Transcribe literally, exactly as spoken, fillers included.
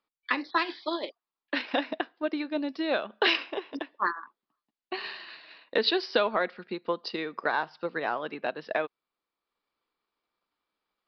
I'm five foot. What are you gonna do? Yeah. It's just so hard for people to grasp a reality that is out